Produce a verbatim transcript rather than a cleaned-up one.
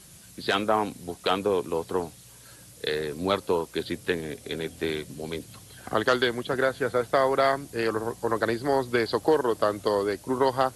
y se andan buscando los otros eh, muertos que existen en este momento. Alcalde, muchas gracias. A esta hora, eh, los organismos de socorro, tanto de Cruz Roja